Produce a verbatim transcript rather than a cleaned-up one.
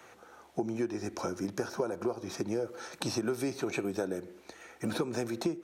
au milieu des épreuves. Il perçoit la gloire du Seigneur qui s'est levée sur Jérusalem. Et nous sommes invités